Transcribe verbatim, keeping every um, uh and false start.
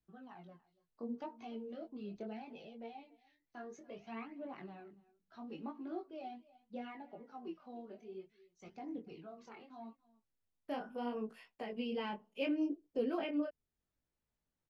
với lại là cung cấp thêm nước nhiều cho bé để bé tăng sức đề kháng, với lại là không bị mất nước cái em, da nó cũng không bị khô nữa thì sẽ tránh được bị rôm sảy thôi. Dạ vâng, tại vì là em từ lúc em nuôi